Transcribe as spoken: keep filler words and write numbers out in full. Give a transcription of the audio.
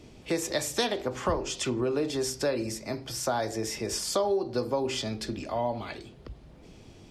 His aesthetic approach to religious studies emphasizes his sole devotion to the Almighty.